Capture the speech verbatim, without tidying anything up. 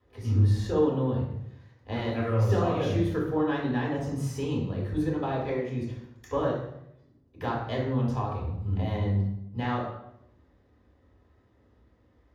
because he was so annoyed. And selling his shoes for four ninety-nine, that's insane. Like, who's going to buy a pair of shoes? But it got everyone talking. Mm-hmm. And now